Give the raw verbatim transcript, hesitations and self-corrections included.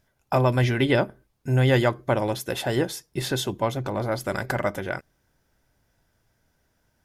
A la majoria, no hi ha lloc per a les deixalles i se suposa que les has d'anar carretejant.